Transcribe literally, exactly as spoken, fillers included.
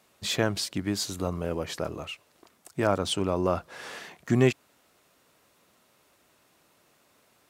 şems gibi sızlanmaya başlarlar. Ya Resulallah, güneş